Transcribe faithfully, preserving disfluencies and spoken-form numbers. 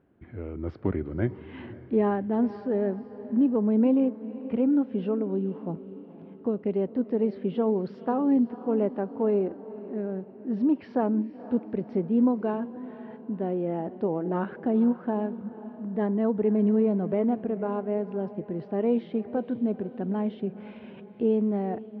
na sporedu, ne? Ja, danes mi bomo imeli kremno fižolovo juho, ker je tudi res fižol ostal in takole takoj zmiksan, tudi precedimo ga, da je to lahka juha, da ne obremenjuje nobene prebave, zlasti pri starejših, pa tudi ne pri mlajših. In